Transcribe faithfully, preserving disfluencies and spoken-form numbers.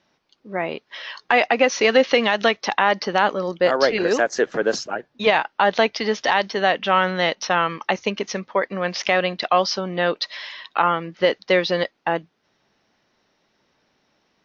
Right. I, I guess the other thing I'd like to add to that little bit, All right, too. Chris, that's it for this slide. Yeah, I'd like to just add to that, John, that um, I think it's important when scouting to also note um, that there's an, a